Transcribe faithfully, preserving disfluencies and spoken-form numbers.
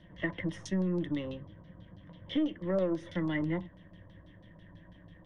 that consumed me. Heat rose from my neck